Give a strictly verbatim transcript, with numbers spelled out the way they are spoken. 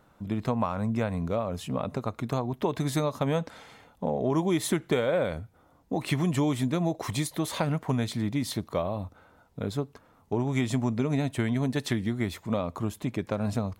들이 더 많은 게 아닌가. 그래서 좀 안타깝기도 하고 또 어떻게 생각하면 어, 오르고 있을 때 뭐 기분 좋으신데 뭐 굳이 또 사연을 보내실 일이 있을까. 그래서 오르고 계신 분들은 그냥 조용히 혼자 즐기고 계시구나. 그럴 수도 있겠다는 생각